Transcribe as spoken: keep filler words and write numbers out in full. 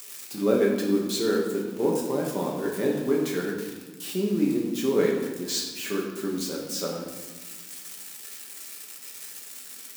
delighted to observe that both my father and Winter keenly enjoyed this short cruise outside.